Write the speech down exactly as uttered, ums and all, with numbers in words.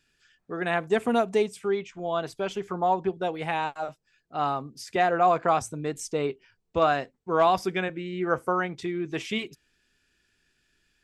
We're going to have different updates for each one, especially from all the people that we have um, scattered all across the mid-state. But we're also going to be referring to the sheet